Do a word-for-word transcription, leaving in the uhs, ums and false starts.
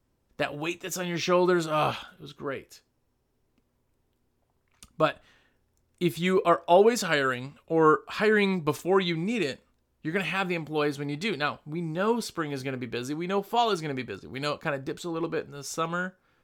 That weight that's on your shoulders, ah, oh, it was great. But if you are always hiring or hiring before you need it, you're going to have the employees when you do. Now, we know spring is going to be busy. We know fall is going to be busy. We know it kind of dips a little bit in the summer